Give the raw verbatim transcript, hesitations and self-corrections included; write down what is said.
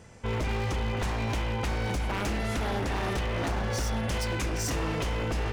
From the light blossom to the sun.